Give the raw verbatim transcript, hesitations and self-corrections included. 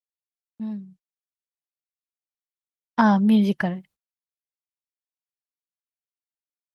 うん。ああ、ミュージカル。